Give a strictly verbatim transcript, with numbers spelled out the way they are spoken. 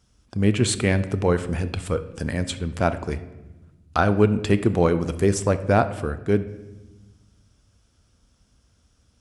The major scanned the boy from head to foot, then answered emphatically, "I wouldn't take a boy with a face like that for a good